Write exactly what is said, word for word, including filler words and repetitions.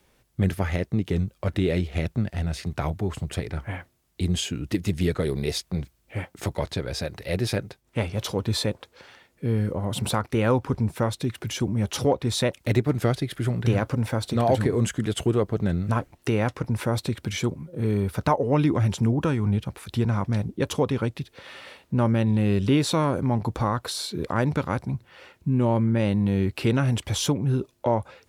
men for hatten igen, og det er i hatten, at han har sine dagbogsnotater ja. indsyet. Det, det virker jo næsten ja. for godt til at være sandt. Er det sandt? Ja, jeg tror, det er sandt. Øh, og som sagt, det er jo på den første ekspedition, men jeg tror, det er sandt. Er det på den første ekspedition? Det, det er på den første ekspedition. Nå, okay, undskyld, jeg troede, det var på den anden. Nej, det er på den første ekspedition, øh, for der overlever hans noter jo netop, fordi han har dem af. Jeg tror, det er rigtigt. Når man øh, læser Mungo Parks øh, egen beretning, når man øh, kender hans personlighed og